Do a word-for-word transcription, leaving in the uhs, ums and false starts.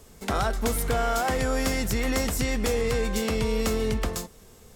Отпускаю, иди лети, беги.